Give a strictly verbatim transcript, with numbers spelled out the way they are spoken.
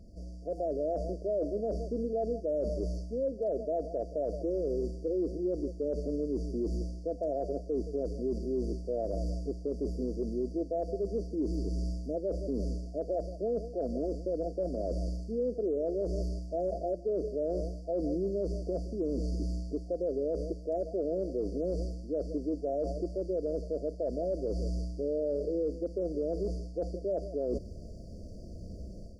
trabalhassem com alguma similaridade. Tinha igualdade total, ter três mil habitantes no município, comparar com seiscentos mil de fora e cento e quinze mil de baixo era difícil. Mas assim, as ações comuns serão tomadas. E entre elas, a adesão ao Minas Consciente, que estabelece quatro ondas, né, de atividades que poderão ser retomadas é, dependendo da situação.